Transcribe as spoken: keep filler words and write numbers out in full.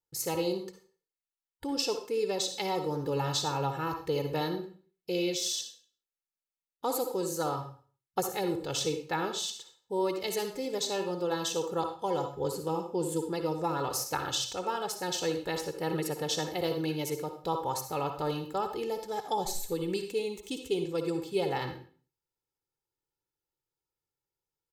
szerint túl sok téves elgondolás áll a háttérben, és az okozza az elutasítást, hogy ezen téves elgondolásokra alapozva hozzuk meg a választást. A választásaink persze természetesen eredményezik a tapasztalatainkat, illetve azt, hogy miként, kiként vagyunk jelen.